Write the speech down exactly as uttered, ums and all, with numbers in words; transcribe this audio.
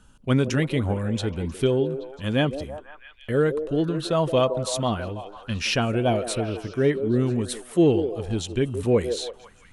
When the drinking horns had been filled and emptied, Eric pulled himself up and smiled and shouted out so that the great room was full of his big voice.